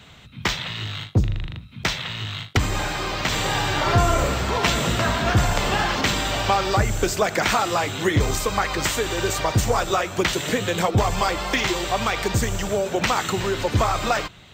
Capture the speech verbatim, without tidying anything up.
My life is like a highlight reel. Some might consider this my twilight, but depending how I might feel, I might continue on with my career for five life.